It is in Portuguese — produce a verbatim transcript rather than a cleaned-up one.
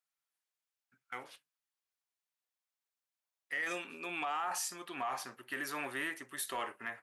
Então, é no, no máximo do máximo, porque eles vão ver, tipo, o histórico, né?